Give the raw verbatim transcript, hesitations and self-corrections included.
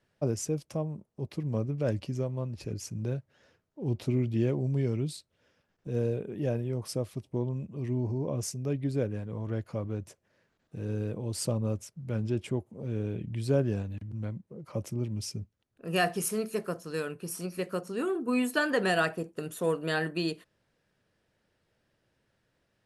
Maalesef tam oturmadı. Belki zaman içerisinde oturur diye umuyoruz. Ee, yani yoksa futbolun ruhu aslında güzel, yani o rekabet, e, o sanat bence çok e, güzel yani. Bilmem, katılır mısın? Ya kesinlikle katılıyorum, kesinlikle katılıyorum. Bu yüzden de merak ettim, sordum yani bir